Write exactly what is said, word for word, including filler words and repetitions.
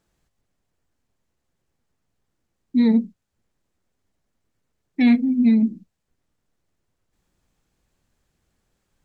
हम्म हम्म हम्म हम्म।